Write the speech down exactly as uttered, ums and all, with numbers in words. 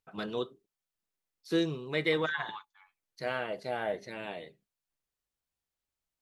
มนุษย์ซึ่งไม่ได้ว่าใช่ใช่ใช่